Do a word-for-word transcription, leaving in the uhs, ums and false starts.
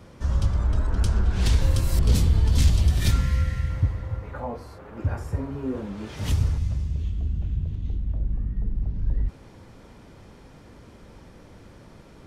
Because we are sending you on a mission.